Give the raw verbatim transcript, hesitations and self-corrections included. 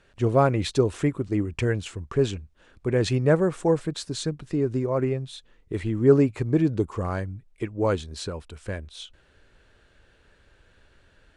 Giovanni still frequently returns from prison, but as he never forfeits the sympathy of the audience, if he really committed the crime, it was in self-defense.